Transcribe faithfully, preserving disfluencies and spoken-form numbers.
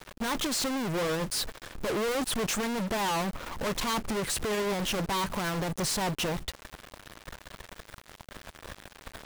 Not just any words, but words which ring a bell or tap the experiential background of the subject.